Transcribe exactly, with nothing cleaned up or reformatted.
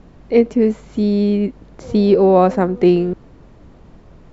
N T U C C E O or something